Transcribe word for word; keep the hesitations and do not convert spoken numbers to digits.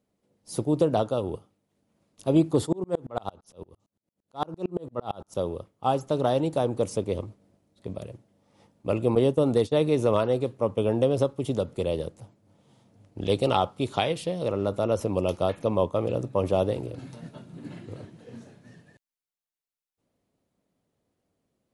Scooter Dhaka हुआ, अभी कसूर में एक बड़ा हादसा हुआ, कारगिल में एक बड़ा हादसा हुआ, आज तक राय नहीं कायम कर सके हम उसके बारे में। बल्कि मुझे तो अंदेशा है कि इस ज़माने के प्रोपेगेंडे में सब कुछ ही दब के रह जाता। लेकिन आपकी ख्वाहिश है, अगर अल्लाह ताला से मुलाकात का मौका मिला तो पहुंचा देंगे।